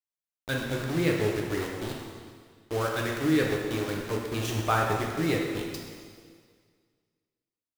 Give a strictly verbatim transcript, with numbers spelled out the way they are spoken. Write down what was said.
an agreeable degree of heat, or an agreeable feeling occasioned by the degree of heat.